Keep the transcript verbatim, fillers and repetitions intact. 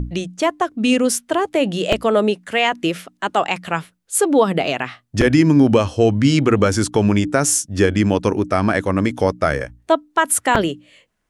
dicetak biru strategi ekonomi kreatif atau ekraf sebuah daerah. Jadi mengubah hobi berbasis komunitas jadi motor utama ekonomi kota ya? Tepat sekali.